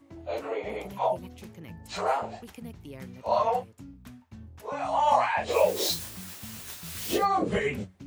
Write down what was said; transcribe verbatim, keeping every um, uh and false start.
Agreeing. Oh. Electric connect. Surround. We connect the air. Oh. Well, all right, folks. Jumping.